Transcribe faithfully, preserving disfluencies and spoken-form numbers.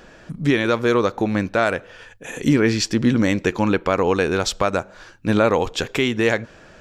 Viene davvero da commentare eh, irresistibilmente con le parole della spada nella roccia. Che idea